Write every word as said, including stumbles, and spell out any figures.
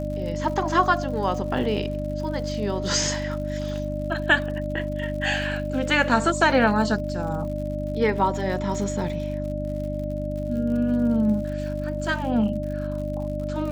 예, 사탕 사가지고 와서 빨리 손에 쥐어줬어요. 둘째가 다섯 살이라고 하셨죠? 예, 맞아요. 다섯 살이에요. 음, 한창